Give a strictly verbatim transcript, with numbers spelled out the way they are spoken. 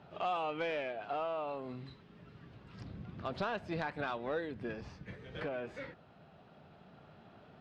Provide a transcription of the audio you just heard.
Oh man, um, I'm trying to see how can I word this, cause